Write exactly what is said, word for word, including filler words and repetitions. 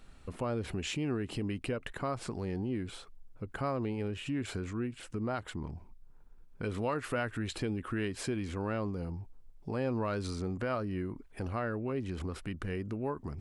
The finest machinery can be kept constantly in use. Economy in its use has reached the maximum. As large factories tend to create cities around them, land rises in value and higher wages must be paid to workmen.